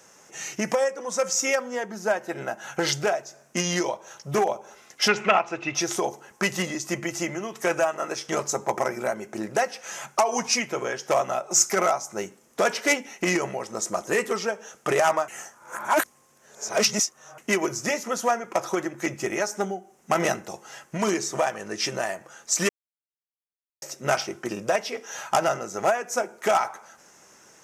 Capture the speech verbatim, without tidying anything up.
И поэтому совсем не обязательно ждать ее до шестнадцати часов пятидесяти пяти минут, когда она начнется по программе передач, а учитывая, что она с красной точкой, ее можно смотреть уже прямо. И вот здесь мы с вами подходим к интересному моменту. Мы с вами начинаем следующую часть нашей передачи. Она называется «Как